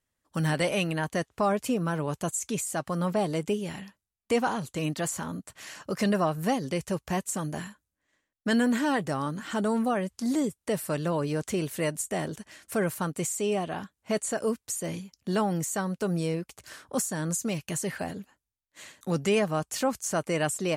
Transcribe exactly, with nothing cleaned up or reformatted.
Hon hade ägnat ett par timmar åt att skissa på novellidéer. Det var alltid intressant och kunde vara väldigt upphetsande. Men den här dagen hade hon varit lite för loj och tillfredsställd för att fantisera, hetsa upp sig, långsamt och mjukt och sen smeka sig själv. Och det var trots att deras